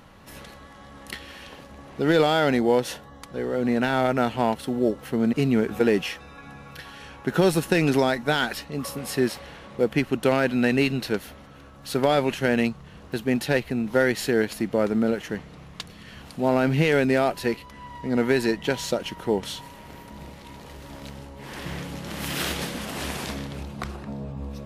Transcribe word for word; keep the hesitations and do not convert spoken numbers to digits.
The real irony was they were only an hour and a half's walk from an Inuit village. Because of things like that, instances where people died and they needn't have, survival training has been taken very seriously by the military. While I'm here in the Arctic, I'm going to visit just such a course.